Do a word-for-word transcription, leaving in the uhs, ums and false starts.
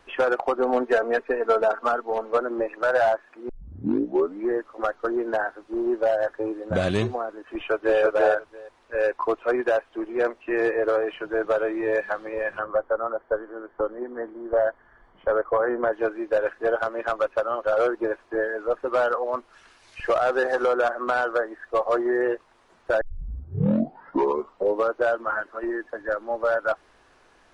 کشور خودمون جمعیت هلال‌احمر به عنوان محور اصلی روی کمک‌های نقدی و غیر نقدی بله. معرفی شده و کدهای دستوری هم که ارائه شده برای همه هموطنان از طریق رسانه ملی و شبکه‌های مجازی در اختیار همه هموطنان قرار گرفته. اضافه بر اون شعب هلال‌احمر و ایستگاه‌های و در محل‌های تجمع و